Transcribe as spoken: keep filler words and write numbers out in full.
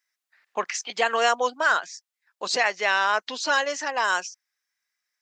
porque es que ya no damos más. O sea, ya tú sales a las